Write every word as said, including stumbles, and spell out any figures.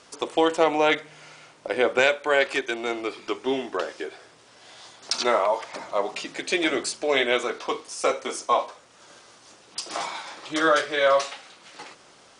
The floor tom leg, I have that bracket and then the, the boom bracket. Now, I will keep, continue to explain as I put set this up. Here I have